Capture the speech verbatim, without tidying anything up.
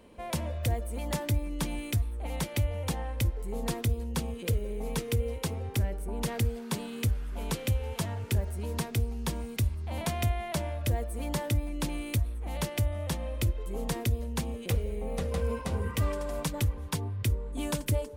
Katina Mindy, Katina Mindy, Katina Mindy, Katina Mindy, Katina Mindy, Katina Mindy. You take